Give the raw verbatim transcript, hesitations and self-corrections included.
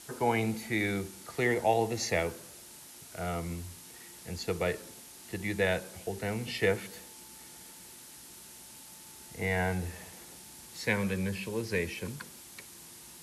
we're going to clear all of this out. Um, and so by to do that, hold down Shift and sound initialization.